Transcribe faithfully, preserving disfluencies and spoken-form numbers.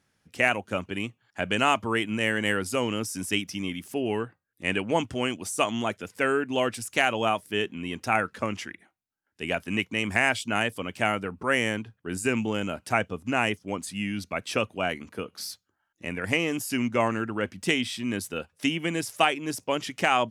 Cattle Company had been operating there in Arizona since eighteen eighty-four, and at one point was something like the third largest cattle outfit in the entire country. They got the nickname Hash Knife on account of their brand, resembling a type of knife once used by chuck wagon cooks. And their hands soon garnered a reputation as the thievingest, fightingest bunch of cowboys